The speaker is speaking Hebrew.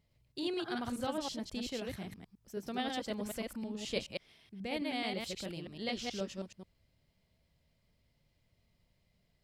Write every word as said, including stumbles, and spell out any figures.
אם המחזור השנתי שלכם, זאת אומרת שאתם עוסק מורשה, בין מאה אלף שקלים ל-שלוש מאות